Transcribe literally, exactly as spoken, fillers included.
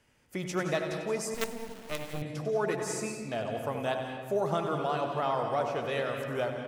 featuring that twisted and contorted seat metal from that four hundred mile per hour rush of air through that